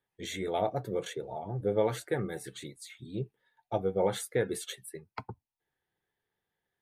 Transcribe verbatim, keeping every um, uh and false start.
Žila a tvořila ve Valašském Meziříčí a ve Valašské Bystřici.